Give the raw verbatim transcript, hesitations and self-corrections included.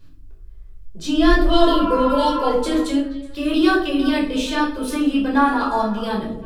जि'यां थुआढ़ी डोगरा कल्चर च केह्ड़ियां केह्ड़ियां डिशां तुसें गी बनाना औंदियां न